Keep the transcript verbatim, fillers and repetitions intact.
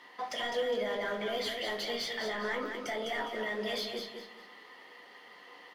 Traduïda a l'anglès, francès, alemany, italià, holandès i